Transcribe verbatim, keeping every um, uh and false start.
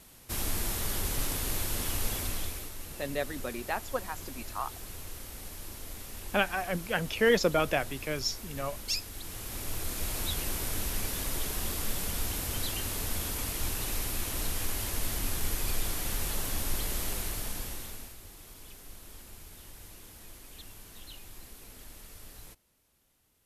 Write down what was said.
Defend everybody. That's what has to be taught. And I, I'm, I'm curious about that because, you know,